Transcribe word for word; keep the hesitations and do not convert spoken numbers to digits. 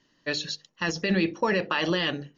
has been reported by Lynn.